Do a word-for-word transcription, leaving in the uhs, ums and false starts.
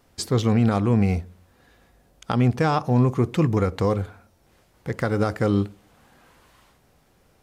Hristos, lumina lumii, amintea un lucru tulburător pe care dacă îl